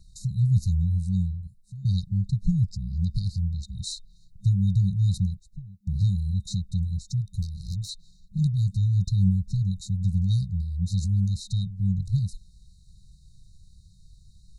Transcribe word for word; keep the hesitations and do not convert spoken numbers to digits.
For everything we have learned from Latin to poetry in the packing business, though we don't use much poetry here except in our streetcar ads, and about the only time our products are given Latin names is when the state breeded heifer.